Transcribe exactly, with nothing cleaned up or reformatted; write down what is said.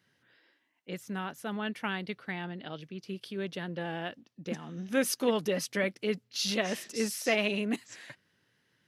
It's not someone trying to cram an L G B T Q agenda down the school district. It just is saying